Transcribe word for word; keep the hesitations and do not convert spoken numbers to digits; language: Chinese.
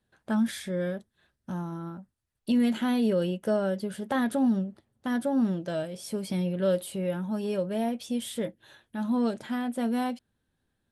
当时，呃，因为它有一个就是大众大众的休闲娱乐区，然后也有 V I P 室，然后它在 V I P。